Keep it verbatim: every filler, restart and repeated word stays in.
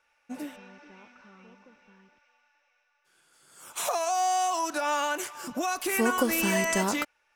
Hold on, walking on the edge.